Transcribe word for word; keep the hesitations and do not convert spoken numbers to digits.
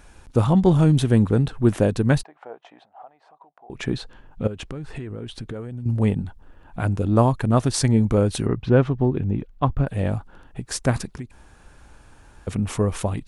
The humble homes of England, with their domestic virtues and honeysuckle porches, urge both heroes to go in and win, and the lark and other singing birds are observable in the upper air, ecstatically for a fight.